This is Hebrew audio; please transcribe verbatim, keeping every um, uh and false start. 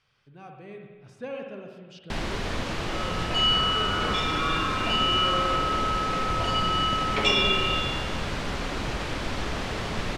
נע בין עשרת אלפים שקלים.